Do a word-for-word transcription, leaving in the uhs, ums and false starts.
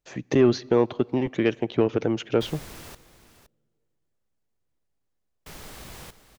Futé aussi bien entretenu que quelqu'un qui aurait fait de la musculation?